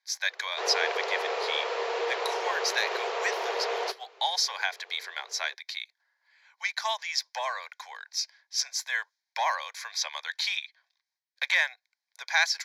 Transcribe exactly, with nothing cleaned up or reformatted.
that go outside of a given key, the chords that go with those notes will also have to be from outside the key. We call these borrowed chords, since they're borrowed from some other key. Again, the passage